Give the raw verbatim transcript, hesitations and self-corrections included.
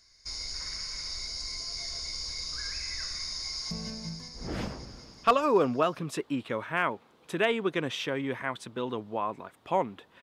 Hello and welcome to EcoHow. Today we're going to show you how to build a wildlife pond.